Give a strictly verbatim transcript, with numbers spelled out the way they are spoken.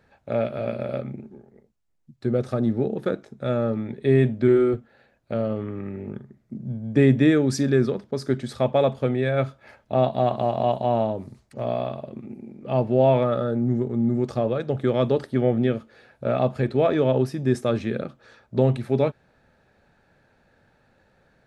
euh, euh, te mettre à niveau, en fait, euh, et de euh, d'aider aussi les autres parce que tu ne seras pas la première à, à- à- à- à- à avoir un nouveau, un nouveau travail. Donc, il y aura d'autres qui vont venir euh, après toi. Il y aura aussi des stagiaires. Donc, il faudra